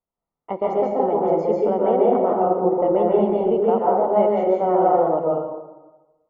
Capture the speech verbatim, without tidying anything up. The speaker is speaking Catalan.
Aquesta comença simplement amb el comportament que implica una reacció de l'entorn.